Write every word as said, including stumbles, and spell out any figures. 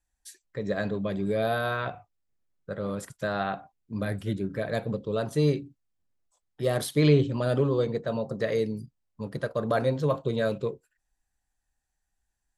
kerjaan rumah juga, terus kita bagi juga. Nah kebetulan sih ya harus pilih yang mana dulu yang kita mau kerjain, mau kita korbanin tuh waktunya untuk